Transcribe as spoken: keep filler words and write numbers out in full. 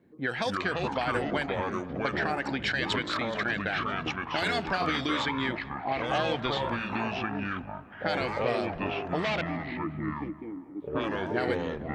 Your healthcare provider when electronically transmits these transactions. Now, I know I'm probably losing you on all of this kind of, uh, a lot of... Now, it,